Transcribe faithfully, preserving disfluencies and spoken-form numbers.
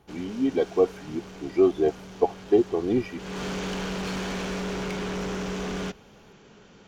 Oui, la coiffure que Joseph portait en Égypte.